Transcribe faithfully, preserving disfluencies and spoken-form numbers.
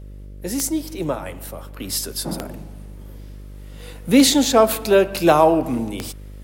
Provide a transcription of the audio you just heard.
Es ist nicht immer einfach, Priester zu sein. Wissenschaftler glauben nicht,